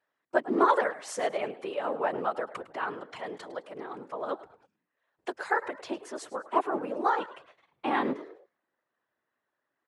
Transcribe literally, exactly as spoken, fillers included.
"But Mother," said Anthea when Mother put down the pen to lick an envelope, "the carpet takes us wherever we like, and..."